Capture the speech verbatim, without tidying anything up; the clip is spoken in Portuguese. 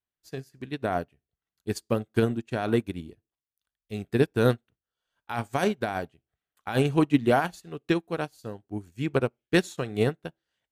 sensibilidade, espancando-te a alegria. Entretanto, a vaidade, a enrodilhar-se no teu coração por víbora peçonhenta,